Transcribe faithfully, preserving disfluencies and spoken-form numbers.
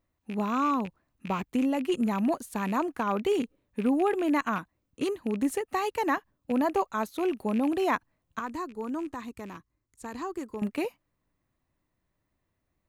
ᱳᱣᱟᱣ! ᱵᱟᱹᱛᱤᱞ ᱞᱟᱹᱜᱤᱫ ᱧᱟᱢᱚᱜ ᱥᱟᱱᱟᱢ ᱠᱟᱹᱣᱰᱤ ᱨᱩᱣᱟᱹᱲ ᱢᱮᱱᱟᱜᱼᱟ ᱾ ᱤᱧ ᱦᱩᱫᱤᱥᱮᱫ ᱛᱟᱦᱮᱸᱠᱟᱱᱟ ᱚᱱᱟ ᱫᱚ ᱟᱥᱚᱞ ᱜᱚᱱᱚᱝ ᱨᱮᱭᱟᱜ ᱟᱫᱷᱟ ᱜᱚᱱᱚᱝ ᱛᱟᱦᱮᱸ ᱠᱟᱱᱟ ᱾ ᱥᱟᱨᱦᱟᱣ ᱜᱮ ᱜᱚᱢᱠᱮ ᱾